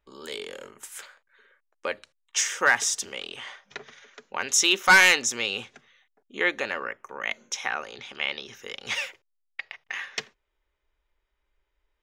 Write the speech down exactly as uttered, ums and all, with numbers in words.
live. But trust me, once he finds me, you're gonna regret telling him anything.